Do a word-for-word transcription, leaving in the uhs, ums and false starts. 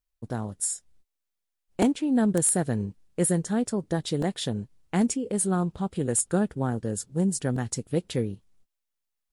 doubts. Entry number seven is entitled Dutch Election, Anti-Islam Populist Geert Wilders Wins Dramatic Victory.